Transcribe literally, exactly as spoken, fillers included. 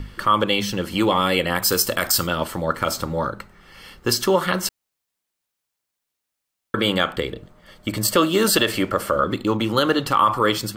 combination of U I and access to X M L for more custom work. This tool had some being updated. You can still use it if you prefer, but you'll be limited to operations